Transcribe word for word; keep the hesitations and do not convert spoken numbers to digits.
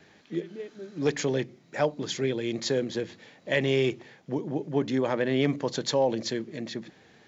literally helpless, really, in terms of any. W- would you have any input at all into into